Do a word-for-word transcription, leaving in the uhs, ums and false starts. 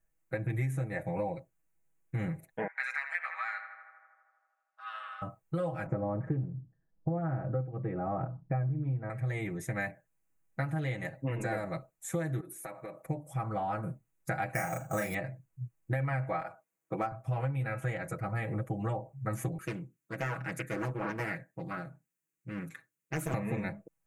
เป็นพื้นที่ส่วนใหญ่ของโลกอะอืมอ่าอาจจะทำให้แบบว่าโลกอาจจะร้อนขึ้นเพราะว่าโดยปกติแล้วอ่ะการที่มีน้ำทะเลอยู่ใช่ไหมน้ำทะเลเนี่ยมันจะอืมครับแบบช่วยดูดซับแบบพวกความร้อนจากอากาศอะไรเงี้ยได้มากกว่าแต่ว่าพอไม่มีน้ำทะเลอาจจะทำให้อุณหภูมิโลกมันสูงขึ้นแล้วก็อาจจะเกิดโลกร้อนได้ผมว่าอืมแล้วสำหรับคุณนะ